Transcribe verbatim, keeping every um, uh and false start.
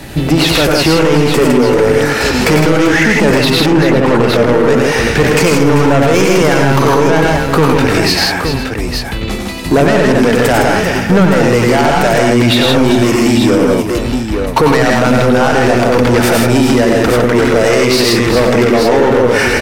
disfazione interiore che non riuscite ad esprimere con le parole perché non l'avete ancora compresa. La vera libertà non è legata ai bisogni dell'io, come abbandonare la propria famiglia, il proprio paese, il proprio lavoro,